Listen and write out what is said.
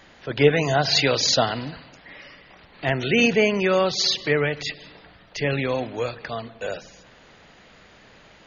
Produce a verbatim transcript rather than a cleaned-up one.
for giving us your Son and leaving your Spirit till your work on earth